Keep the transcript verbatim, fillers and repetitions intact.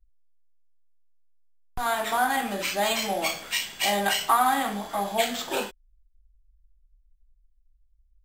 Hi, my name is Zane Moore, and I am a homeschool